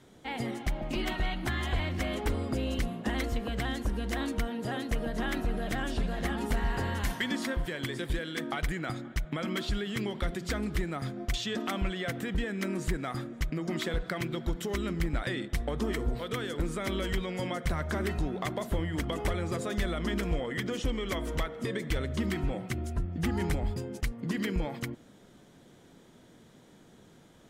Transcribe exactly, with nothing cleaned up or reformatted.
You don't make my head they do me. And she go down, she go down, down, down, she go down, she go down, she go down. Bini chevielle, chevielle, adina. Malmachile yingo kati chang dina. She amlia tibien nung zina. Nugum shall come do go tol mina. Eh, odoyo, odoyo. Nzan la yulongo mata karigo. Apart from you, back balance asanya la many more. You don't show me love, but baby girl, give me more. Give me more. Give me more.